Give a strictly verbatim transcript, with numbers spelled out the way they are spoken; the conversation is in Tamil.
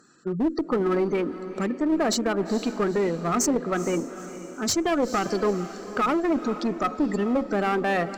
வீட்டுக்குள் நுழைந்தேன். படுத்திருந்த அஷிதாவை தூக்கி கொண்டு வாசலுக்கு வந்தேன். அஷிதாவை பார்த்ததும் கால்களை தூக்கி பப்பி கிரில்லை பெறாண்ட